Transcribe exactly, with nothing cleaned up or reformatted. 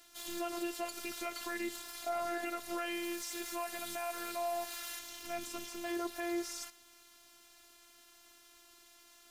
None of this has to be so pretty. How you're gonna praise, it's not gonna matter at all. Then some tomato paste.